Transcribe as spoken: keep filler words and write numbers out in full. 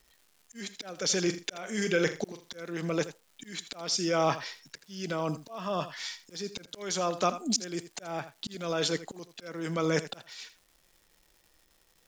yhtäältä selittää yhdelle kuluttajaryhmälle yhtä asiaa, että Kiina on paha, ja sitten toisaalta selittää kiinalaiselle kuluttajaryhmälle, että